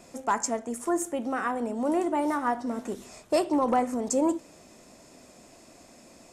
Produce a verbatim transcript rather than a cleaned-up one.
પાછળથી ફૂલ સ્પીડમાં આવીને મુનીરભાઈના હાથમાંથી એક મોબાઈલ ફોન જેની